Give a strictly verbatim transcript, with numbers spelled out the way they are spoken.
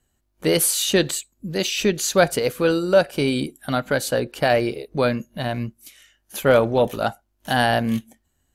this should this should sweat it. If we're lucky and I press OK, it won't um, throw a wobbler. Um,